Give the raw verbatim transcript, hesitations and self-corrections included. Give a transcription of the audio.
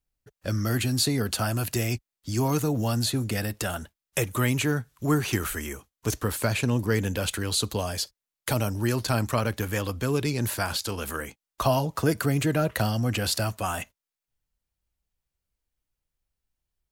Emergency or time of day, you're the ones who get it done. At Grainger, we're here for you with professional-grade industrial supplies. Count on real-time product availability and fast delivery. Call, click Grainger dot com, or just stop by.